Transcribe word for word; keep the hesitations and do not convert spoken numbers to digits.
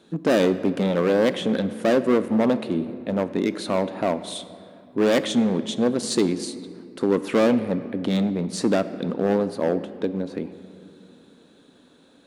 Today began a reaction in favour of monarchy and of the exiled house, reaction which never ceased till the throne had again been set up in all its old dignity.